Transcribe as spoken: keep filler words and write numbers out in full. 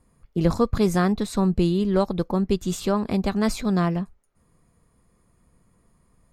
Il représente son pays lors de compétitions internationales.